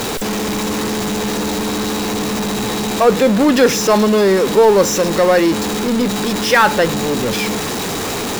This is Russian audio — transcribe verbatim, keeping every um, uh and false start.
А ты будешь со мной голосом говорить или печатать будешь?